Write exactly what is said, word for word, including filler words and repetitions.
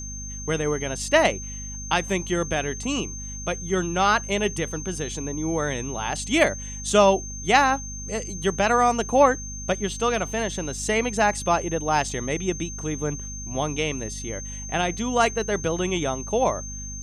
where they were going to stay. I think you're a better team, but you're not in a different position than you were in last year. So, yeah, you're better on the court, but you're still going to finish in the same exact spot you did last year. Maybe you beat Cleveland one game this year. And I do like that they're building a young core.